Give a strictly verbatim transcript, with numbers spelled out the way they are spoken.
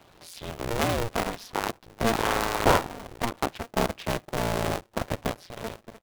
sigur, nu e interesat de a face orice cu competențele